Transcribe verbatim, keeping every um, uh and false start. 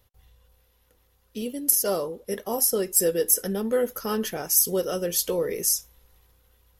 Even so, it also exhibits a number of contrasts with other stories.